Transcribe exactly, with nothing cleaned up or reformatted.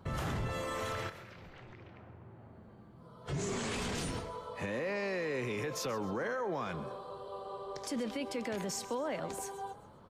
Hey, it's a rare one. To the victor go the spoils.